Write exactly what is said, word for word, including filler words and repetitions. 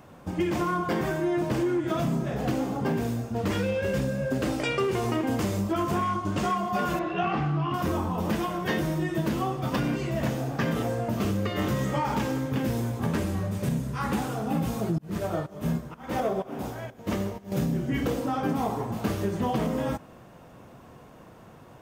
Keep on listening to yourself. Don't talk to nobody, Lord, Lord, Lord. Don't listen to nobody else. Why? I got a husband. I got a wife. If people stop talking, it's going to mess.